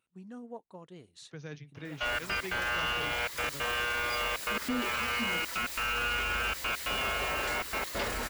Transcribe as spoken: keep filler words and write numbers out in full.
We know what God is. Personagem três. Eu não tenho outra coisa.